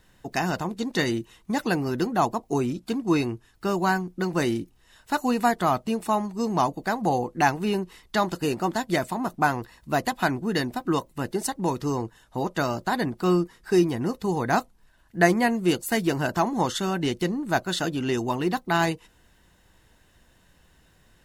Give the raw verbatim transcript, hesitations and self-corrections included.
Cả hệ thống chính trị, nhất là người đứng đầu cấp ủy, chính quyền, cơ quan, đơn vị, phát huy vai trò tiên phong gương mẫu của cán bộ, đảng viên trong thực hiện công tác giải phóng mặt bằng và chấp hành quy định pháp luật về chính sách bồi thường, hỗ trợ tái định cư khi nhà nước thu hồi đất, đẩy nhanh việc xây dựng hệ thống hồ sơ địa chính và cơ sở dữ liệu quản lý đất đai,